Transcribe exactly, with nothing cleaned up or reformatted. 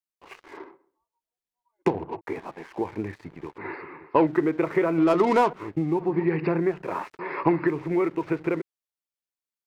Todo queda desguarnecido. Aunque me trajeran la luna, no podría echarme atrás. Aunque los muertos se estremecieran.